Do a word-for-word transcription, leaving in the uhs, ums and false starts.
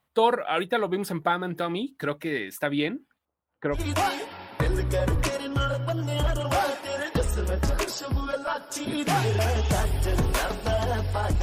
Thor, ahorita lo vimos en Pam and Tommy, creo que está bien. Creo que...